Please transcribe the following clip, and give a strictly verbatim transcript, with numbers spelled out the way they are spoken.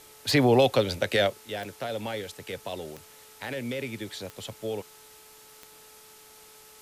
sivuun loukkaantumisen takia jäänyt Tyler Myers tekee paluun. Hänen merkityksensä tuossa puolustuksessa